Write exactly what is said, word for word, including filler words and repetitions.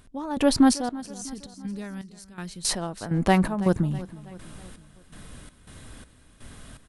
While I dress myself, sit and go and disguise yourself, and then come with me.